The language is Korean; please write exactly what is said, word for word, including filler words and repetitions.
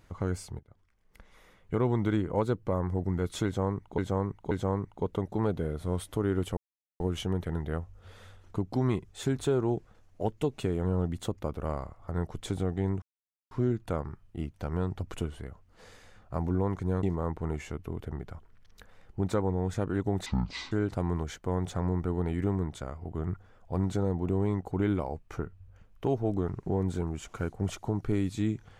하겠습니다. 여러분들이 어젯밤 혹은 며칠 전, 전, 전 꿨던 꿈에 대해서 스토리를 적어주시면 되는데요. 그 꿈이 실제로 어떻게 영향을 미쳤다더라 하는 구체적인 후일담이 있다면 덧붙여주세요. 아, 물론 그냥 이만 보내주셔도 됩니다. 문자번호 샵 일공칠칠, 단문 오십 원, 장문 백 원의 유료 문자, 혹은 언제나 무료인 고릴라 어플, 또 혹은 우원재 뮤지카의 공식 홈페이지